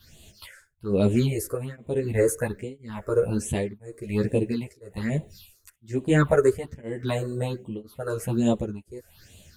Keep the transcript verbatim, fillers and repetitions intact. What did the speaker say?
तो अभी इसको यहाँ पर इरेज करके यहाँ पर साइड में क्लियर करके लिख लेते हैं, जो कि यहाँ पर देखिए थर्ड लाइन में क्लोज फनल सब यहाँ पर देखिए